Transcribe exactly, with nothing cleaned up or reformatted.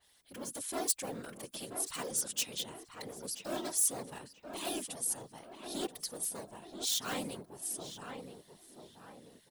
It was the first room of the king's palace of treasure, and it was all of silver, paved with silver, heaped with silver, shining with silver.